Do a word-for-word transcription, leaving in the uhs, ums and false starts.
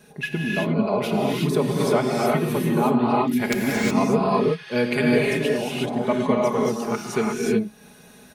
Stimmen lauschen. Ich muss ja auch wirklich sagen, viele von den Namen, die ich verwendet habe, äh, kennen wir inzwischen auch durch die BlaBCon zwanzig achtzehn.